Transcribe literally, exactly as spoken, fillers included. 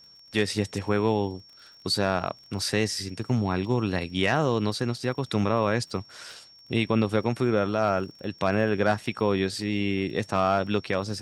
Yo decía, este juego, o sea, no sé, se siente como algo lagueado, no sé, no estoy acostumbrado a esto. Y cuando fui a configurar la, el panel gráfico, yo sí estaba bloqueado